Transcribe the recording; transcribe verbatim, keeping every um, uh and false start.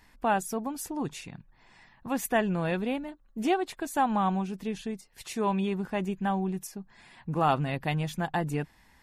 по особым случаям. В остальное время девочка сама может решить, в чем ей выходить на улицу. Главное, конечно, одет.